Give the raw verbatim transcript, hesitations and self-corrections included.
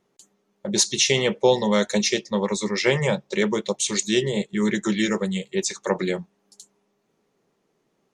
Обеспечение полного и окончательного разоружения требует обсуждения и урегулирования этих проблем.